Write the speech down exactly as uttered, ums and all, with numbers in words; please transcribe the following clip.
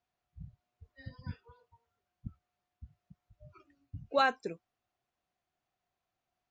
cuatro